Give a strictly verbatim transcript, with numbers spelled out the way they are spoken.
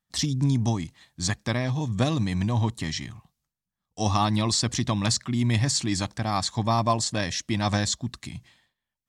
Třídní boj, ze kterého velmi mnoho těžil. Oháněl se přitom lesklými hesly, za která schovával své špinavé skutky.